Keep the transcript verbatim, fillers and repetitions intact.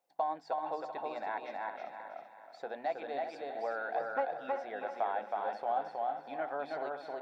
Spawn's supposed to be an action hero, so the negatives were a bit easier to find for this one. Universally